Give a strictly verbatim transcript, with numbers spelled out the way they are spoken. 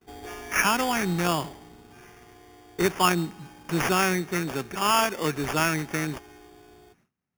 how do I know if I'm desiring things of God or desiring things